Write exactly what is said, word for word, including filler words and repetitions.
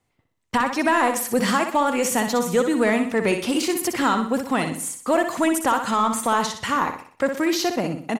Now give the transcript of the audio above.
Pack your bags with high-quality essentials you'll be wearing for vacations to come with Quince. Go to quince.com slash pack for free shipping and